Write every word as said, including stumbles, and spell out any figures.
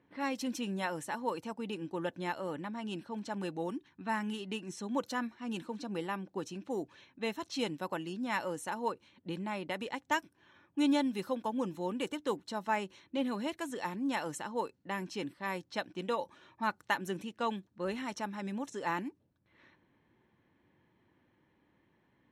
khai chương trình nhà ở xã hội theo quy định của Luật Nhà ở năm hai nghìn không trăm mười bốn và Nghị định số một trăm hai nghìn không trăm mười lăm của Chính phủ về phát triển và quản lý nhà ở xã hội đến nay đã bị ách tắc. Nguyên nhân vì không có nguồn vốn để tiếp tục cho vay nên hầu hết các dự án nhà ở xã hội đang triển khai chậm tiến độ hoặc tạm dừng thi công với hai trăm hai mươi mốt dự án.